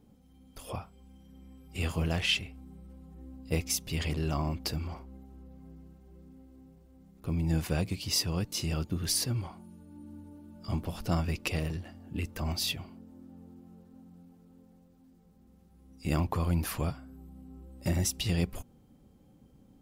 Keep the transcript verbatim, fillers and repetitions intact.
trois et relâchez. Expirez lentement, comme une vague qui se retire doucement, emportant avec elle les tensions. Et encore une fois, inspirez